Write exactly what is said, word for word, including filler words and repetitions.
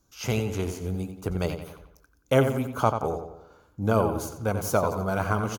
changes you need to make. Every couple knows themselves, no matter how much